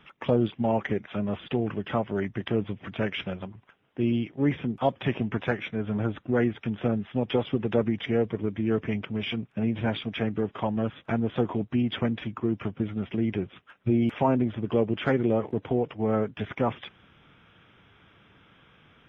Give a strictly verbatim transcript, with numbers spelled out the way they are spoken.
closed markets and a stalled recovery because of protectionism. The recent uptick in protectionism has raised concerns not just with the W T O but with the European Commission and the International Chamber of Commerce and the so-called B twenty group of business leaders. The findings of the Global Trade Alert report were discussed